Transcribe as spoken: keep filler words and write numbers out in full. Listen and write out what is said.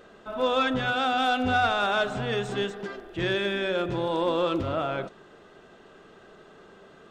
Πόνια να ζήσεις και μοναχ